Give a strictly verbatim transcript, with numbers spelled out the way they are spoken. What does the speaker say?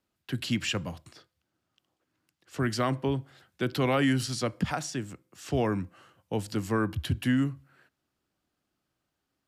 to keep Shabbat. For example, the Torah uses a passive form of the verb to do